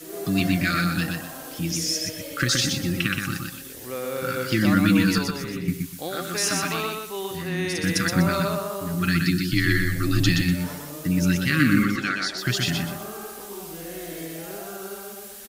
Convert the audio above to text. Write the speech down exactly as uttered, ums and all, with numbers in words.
believe in God, but he's a Christian, he's a Catholic. Uh, here in Romania, there's uh, somebody who's been talking about, you know, what I do here, religion, and he's like, yeah, I'm an Orthodox Christian.